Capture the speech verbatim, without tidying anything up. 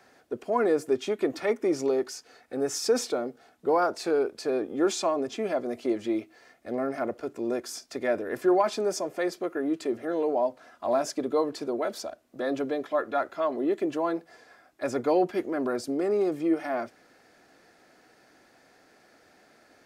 The point is that you can take these licks and this system, go out to, to your song that you have in the key of G, and learn how to put the licks together. If you're watching this on Facebook or YouTube, here in a little while, I'll ask you to go over to the website, banjo ben clark dot com, where you can join as a Gold Pick member, as many of you have.